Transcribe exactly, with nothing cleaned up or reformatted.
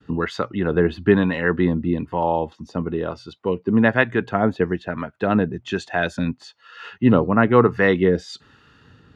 where so, you know, there's been an Airbnb involved and somebody else has booked. I mean, I've had good times every time I've done it. It just hasn't, you know, when I go to Vegas,